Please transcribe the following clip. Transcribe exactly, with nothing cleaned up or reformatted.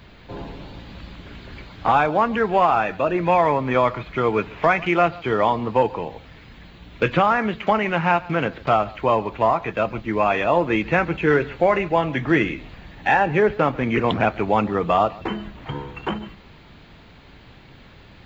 I Wonder Why, Buddy Morrow in the orchestra with Frankie Lester on the vocal. The time is twenty and a half minutes past twelve o'clock at W I L. The temperature is forty-one degrees. And here's something you don't have to wonder about.